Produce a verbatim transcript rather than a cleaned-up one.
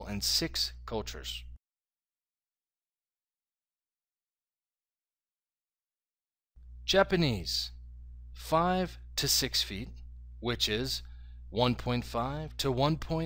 and six cultures. Japanese, five to six feet, which is one point five to one point